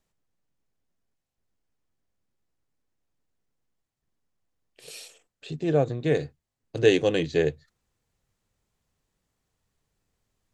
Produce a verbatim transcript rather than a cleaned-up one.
피디라는 게 근데 이거는 이제